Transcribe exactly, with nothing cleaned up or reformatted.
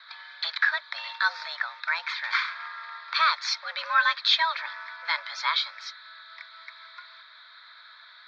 It could be a legal breakthrough. Pets would be more like children than possessions.